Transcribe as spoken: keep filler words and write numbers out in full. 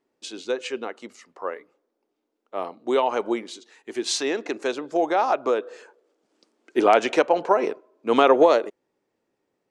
that should not keep us from praying. Um, we all have weaknesses. If it's sin, confess it before God. But Elijah kept on praying, no matter what.